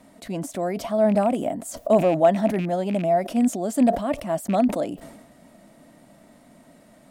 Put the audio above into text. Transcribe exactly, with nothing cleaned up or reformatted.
between storyteller and audience. Over one hundred million Americans listen to podcasts monthly.